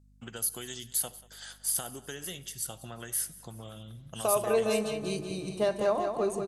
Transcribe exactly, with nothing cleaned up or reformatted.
das coisas, a gente só sabe o presente, só como elas, como a, a nossa Só o presente. E, e, e tem até uma coisa